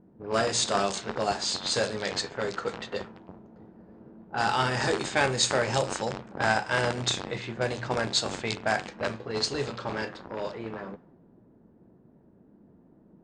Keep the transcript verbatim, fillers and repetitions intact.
The layer style for the glass certainly makes it very quick to do. Uh, I hope you found this very helpful, uh, and if you've any comments or feedback, then please leave a comment or email me.